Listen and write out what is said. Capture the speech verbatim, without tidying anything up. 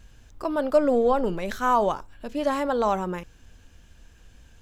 ก็มันก็รู้ว่าหนูไม่เข้าอ่ะแล้วพี่จะให้มันรอทำไม